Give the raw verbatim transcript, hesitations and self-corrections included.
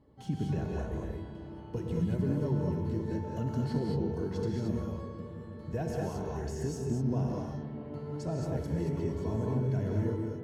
Keep it that way. But you never know when you'll give that uncontrollable urge to go. That's why there's Sis Boom Ba. Side effects may include vomiting, diarrhea,